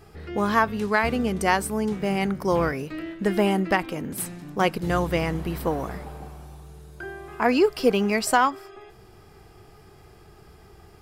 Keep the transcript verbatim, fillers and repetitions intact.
We'll have you riding in dazzling van glory. The van beckons, like no van before. Are you kidding yourself?